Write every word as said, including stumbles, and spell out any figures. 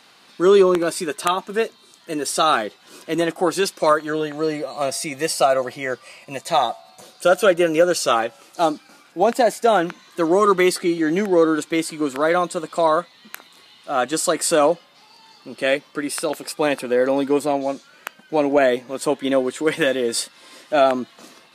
Really only going to see the top of it and the side. And then, of course, this part, you're really, really going to see this side over here in the top. So that's what I did on the other side. Um, once that's done, the rotor basically, your new rotor just basically goes right onto the car, uh, just like so. Okay, pretty self-explanatory there. It only goes on one, one way. Let's hope you know which way that is. Um,